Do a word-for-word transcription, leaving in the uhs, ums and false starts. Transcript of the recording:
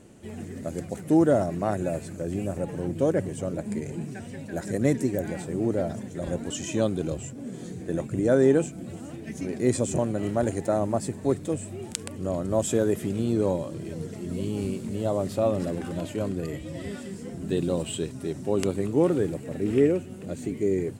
las de postura, más las gallinas reproductoras, que son las que la genética que asegura la reposición de los, de los criaderos. Esos son animales que estaban más expuestos. No, no se ha definido ni, ni avanzado en la vacunación de, de los este, pollos de engorde, de los parrilleros, así que